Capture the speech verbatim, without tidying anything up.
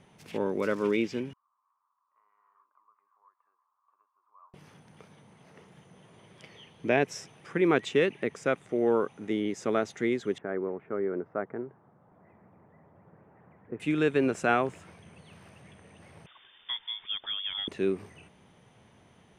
for whatever reason. That's pretty much it, except for the Celestres, which I will show you in a second. If you live in the south, to